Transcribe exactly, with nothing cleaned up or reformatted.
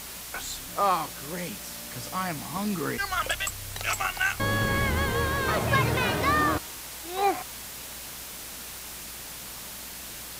Oh, great, because I'm hungry. Come on, baby. Come on now. Oh, Spider-Man, no!